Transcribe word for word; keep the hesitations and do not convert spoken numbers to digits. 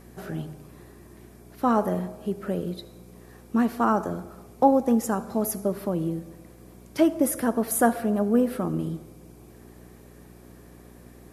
suffering. Father, he prayed, my Father, all things are possible for you. Take this cup of suffering away from me.